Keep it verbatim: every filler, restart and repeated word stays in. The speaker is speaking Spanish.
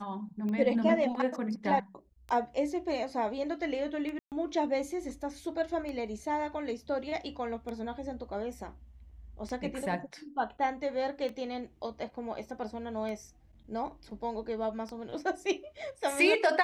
no, no me, Pero es no que me además, pude desconectar. claro, a- ese, pe- o sea, habiéndote leído tu libro muchas veces, estás súper familiarizada con la historia y con los personajes en tu cabeza. O sea que tiene que ser Exacto. impactante ver que tienen, ot- es como, esta persona no es, ¿no? Supongo que va más o menos así. O sea, a mí me- Sí,